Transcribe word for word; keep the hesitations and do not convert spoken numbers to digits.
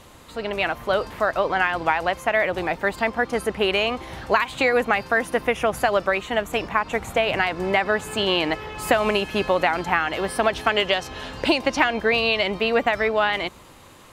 Actually going to be on a float for Oatland Island Wildlife Center. It'll be my first time participating. Last year was my first official celebration of Saint Patrick's Day, and I've never seen so many people downtown. It was so much fun to just paint the town green and be with everyone.